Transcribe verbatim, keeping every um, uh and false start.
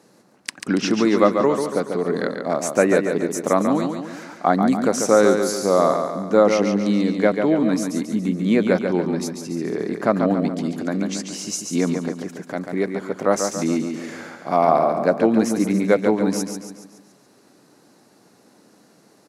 Ключевые вопросы, которые стоят перед страной, они касаются даже не готовности или неготовности экономики, экономической системы, каких-то конкретных отраслей, а готовности или неготовности